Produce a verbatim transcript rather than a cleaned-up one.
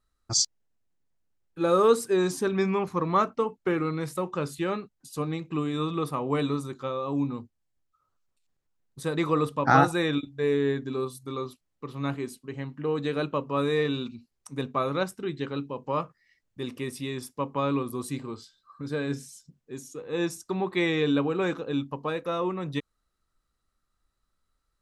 La dos es el mismo formato, pero en esta ocasión son incluidos los abuelos de cada uno. O sea, digo, los Ah, papás del- de, de los, de los personajes. Por ejemplo, llega el papá del, del padrastro y llega el papá del que sí es papá de los dos hijos. O sea, es, es, es como que el abuelo, de, ca- el papá de cada uno